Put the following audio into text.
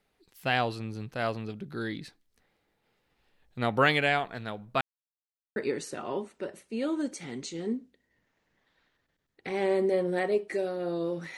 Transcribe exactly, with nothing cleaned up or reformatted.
thousands and thousands of degrees. And they'll bring it out and they'll bite yourself, but feel the tension and then let it go